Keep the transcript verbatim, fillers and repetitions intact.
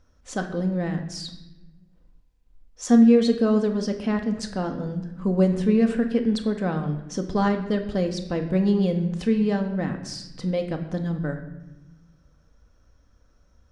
Suckling rats. Some years ago there was a cat in Scotland who, when three of her kittens were drowned, supplied their place by bringing in three young rats to make up the number.